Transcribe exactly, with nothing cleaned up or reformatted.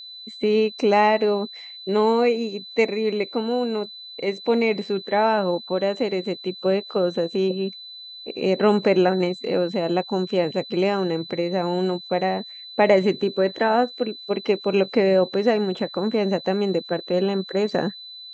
Sí, claro, no, y terrible como uno exponer su trabajo por hacer ese tipo de cosas y eh, romper la, honest- o sea, la confianza que le da una empresa a uno para, para ese tipo de trabajos, por- porque por lo que veo, pues hay mucha confianza también de parte de la empresa.